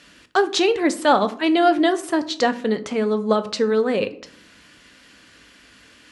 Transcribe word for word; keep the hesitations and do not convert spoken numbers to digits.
Of Jane herself, I know of no such definite tale of love to relate.